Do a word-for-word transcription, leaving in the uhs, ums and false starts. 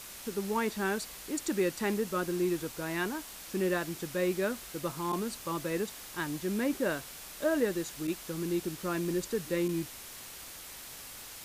At the White House is to be attended by the leaders of Guyana, Trinidad and Tobago, the Bahamas, Barbados and Jamaica. Earlier this week, Dominican Prime Minister Dame